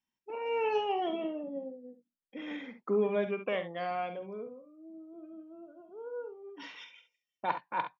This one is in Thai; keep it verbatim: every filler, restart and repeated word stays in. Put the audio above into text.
กูกำลังจะแต่งงานนะมึง